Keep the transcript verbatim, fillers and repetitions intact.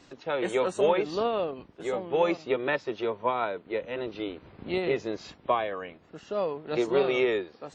To tell you, it's, your it's voice, love. your voice, love. your message, your vibe, your energy yeah. is inspiring. For sure. That's it really love. is. That's